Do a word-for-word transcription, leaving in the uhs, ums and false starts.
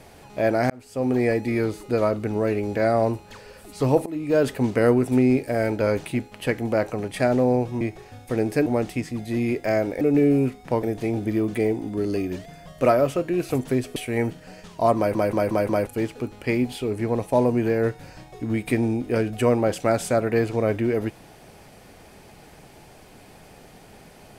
and I have so many ideas that I've been writing down. So hopefully you guys can bear with me and uh, keep checking back on the channel for Nintendo, my T C G, and in the news, anything video game related. But I also do some Facebook streams on my my, my, my, my Facebook page, so if you want to follow me there, we can uh, join my Smash Saturdays when I do every